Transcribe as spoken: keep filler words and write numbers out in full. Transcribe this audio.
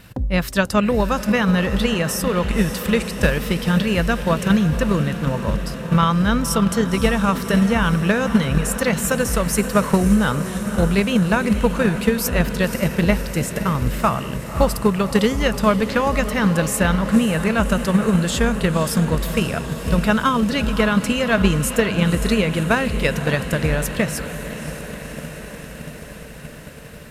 Efter att ha lovat vänner resor och utflykter fick han reda på att han inte vunnit något. Mannen, som tidigare haft en hjärnblödning, stressades av situationen och blev inlagd på sjukhus efter ett epileptiskt anfall. Postkodlotteriet har beklagat händelsen och meddelat att de undersöker vad som gått fel. De kan aldrig garantera vinster enligt regelverket, berättar deras presschef.